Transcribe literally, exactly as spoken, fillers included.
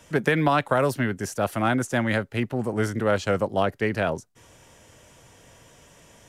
But then Mike rattles me with this stuff, and I understand we have people that listen to our show that like details.